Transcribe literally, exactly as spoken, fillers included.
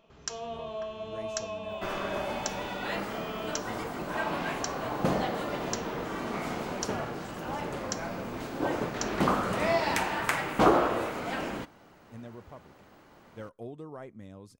In the Republican, they're older white males